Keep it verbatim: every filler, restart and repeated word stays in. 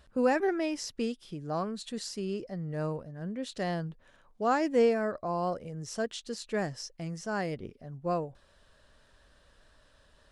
Whoever may speak, he longs to see and know and understand why they are all in such distress, anxiety, and woe.